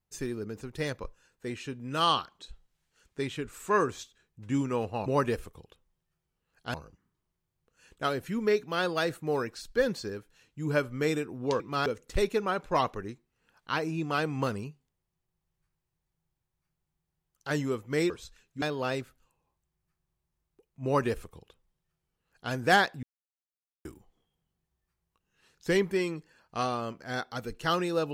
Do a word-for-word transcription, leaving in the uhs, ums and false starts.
city limits of Tampa. They should not. They should first do no harm. More difficult. Now, if you make my life more expensive, you have made it worse. You have taken my property, that is my money, and you have made my life more difficult. And that you do. Same thing um, at, at the county level.